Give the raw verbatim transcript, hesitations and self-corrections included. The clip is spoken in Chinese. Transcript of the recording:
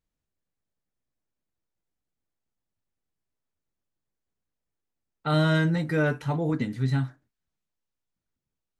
呃，那个唐伯虎点秋香。